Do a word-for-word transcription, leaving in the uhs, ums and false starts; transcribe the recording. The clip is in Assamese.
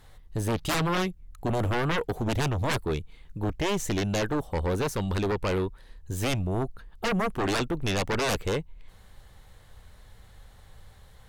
যেতিয়া মই কোনো ধৰণৰ অসুবিধা নোহোৱাকৈ গোটেই চিলিণ্ডাৰটো সহজে চম্ভালিব পাৰোঁ যি মোক আৰু মোৰ পৰিয়ালটোক নিৰাপদে ৰাখে